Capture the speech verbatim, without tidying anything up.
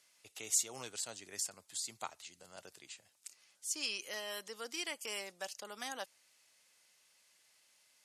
e che sia uno dei personaggi che restano più simpatici da narratrice. Sì, eh, devo dire che Bartolomeo la